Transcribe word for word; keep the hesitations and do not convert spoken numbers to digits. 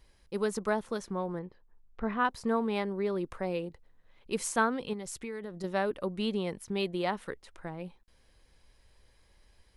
It was a breathless moment. Perhaps no man really prayed, if some in a spirit of devout obedience made the effort to pray.